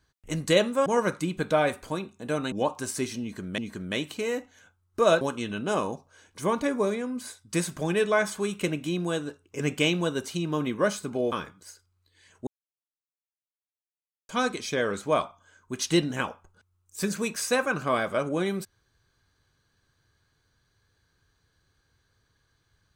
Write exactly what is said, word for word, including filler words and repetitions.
In Denver, more of a deeper dive point. I don't know what decision you can make, you can make here, but I want you to know, Javonte Williams disappointed last week in a game where the, in a game where the team only rushed the ball times. Target share as well, which didn't help. Since week seven, however, Williams